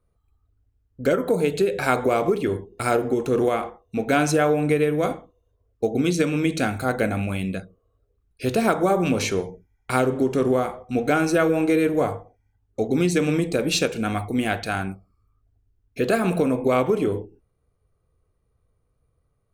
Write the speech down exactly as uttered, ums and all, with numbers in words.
garuka ohete aha gwa buryo aha ruguuto rwa Muganzya wongererwa ogumize mu mita nkaaga na mwenda. Heta aha gwa bumosho aha ruguuto rwa Muganzya wongererwa ogumize mu mita bishatu na makumi ataano. Heta aha mukono gwa buryo